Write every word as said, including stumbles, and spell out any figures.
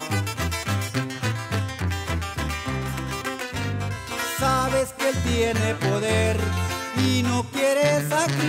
Sabes que él tiene poder y no quiere sacrificar.